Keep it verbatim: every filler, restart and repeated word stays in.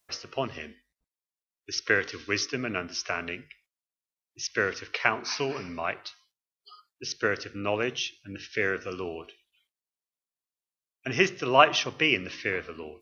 rest upon him, the spirit of wisdom and understanding, the spirit of counsel and might, the spirit of knowledge and the fear of the Lord. And his delight shall be in the fear of the Lord.